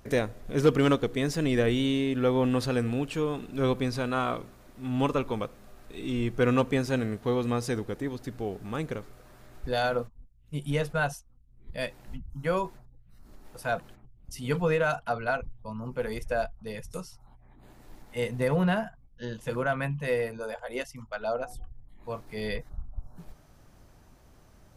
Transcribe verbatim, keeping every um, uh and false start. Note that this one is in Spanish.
Es lo primero que piensan y de ahí luego no salen mucho, luego piensan a ah, Mortal Kombat, y, pero no piensan en juegos más educativos tipo Minecraft. Claro, y, y es más, eh, yo, o sea, si yo pudiera hablar con un periodista de estos, eh, de una, eh, seguramente lo dejaría sin palabras, porque